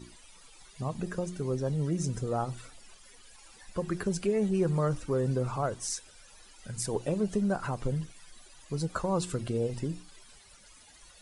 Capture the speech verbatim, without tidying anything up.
not because there was any reason to laugh, but because gaiety and mirth were in their hearts, and so everything that happened was a cause for gaiety.